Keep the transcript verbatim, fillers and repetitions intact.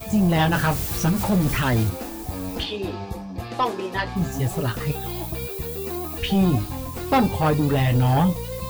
จริงแล้วนะครับสังคมไทยพี่ต้องมีหน้าที่เสียสละให้พี่ต้องคอยดูแลน้อง